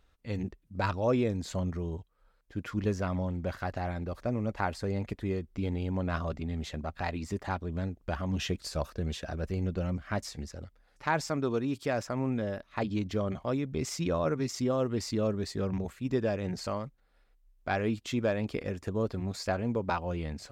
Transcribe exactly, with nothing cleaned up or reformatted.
بقای انسان رو تو طول زمان به خطر انداختن، اونا ترسایی که توی دی ان ای ما نهادینه میشن و غریزه تقریبا به همون شکل ساخته میشه. البته اینو دارم حدس میزنم. ترس هم دوباره یکی از همون هیجان‌های بسیار بسیار بسیار بسیار مفید در انسان. برای چی؟ برای اینکه ارتباط مستقیم با بقای انسان